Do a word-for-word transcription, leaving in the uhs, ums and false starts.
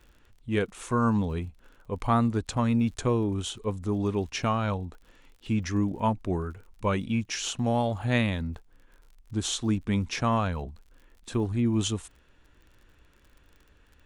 Yet firmly upon the tiny toes of the little child he drew upward by each small hand the sleeping child, till he was a